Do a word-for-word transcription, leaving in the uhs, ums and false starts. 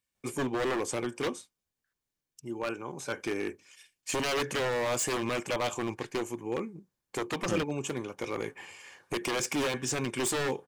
el fútbol a los árbitros. Igual, ¿no? O sea que si un árbitro hace un mal trabajo en un partido de fútbol, tú pasa algo mucho en Inglaterra de, de que ves que ya empiezan incluso